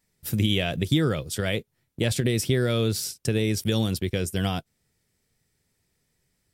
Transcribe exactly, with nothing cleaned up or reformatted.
for the uh, the heroes, right? Yesterday's heroes, today's villains, because they're not